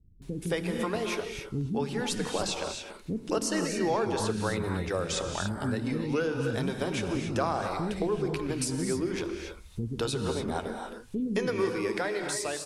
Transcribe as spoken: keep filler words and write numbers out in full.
Fake information. Well, here's the question. Let's say that you are just a brain in a jar somewhere, and that you live and eventually die totally convinced of the illusion. Does it really matter? In the movie, a guy named Cypher